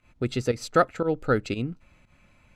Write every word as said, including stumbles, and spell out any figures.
which is a structural protein,